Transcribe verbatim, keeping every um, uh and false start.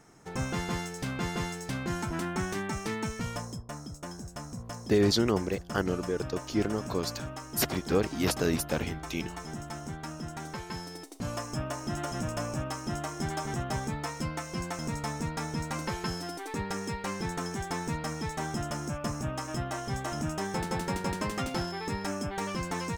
Debe su nombre a Norberto Quirno Costa, escritor y estadista argentino.